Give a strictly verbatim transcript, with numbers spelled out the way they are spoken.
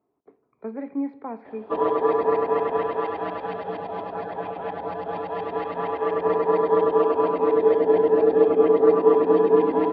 Поздравь меня с Пасхой.